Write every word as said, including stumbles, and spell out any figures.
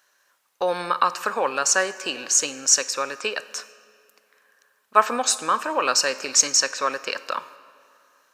Om att förhålla sig till sin sexualitet. Varför måste man förhålla sig till sin sexualitet då?